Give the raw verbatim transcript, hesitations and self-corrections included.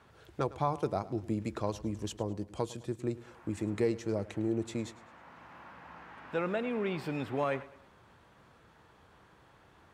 Now, part of that will be because we've responded positively, we've engaged with our communities. There are many reasons why